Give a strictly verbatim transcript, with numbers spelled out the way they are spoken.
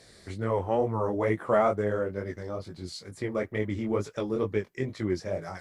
There's no home or away crowd there and anything else. It just it seemed like maybe he was a little bit into his head. I